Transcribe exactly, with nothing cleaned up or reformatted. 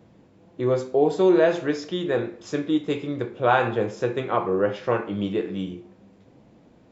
it was also less risky than simply taking the plunge and setting up a restaurant immediately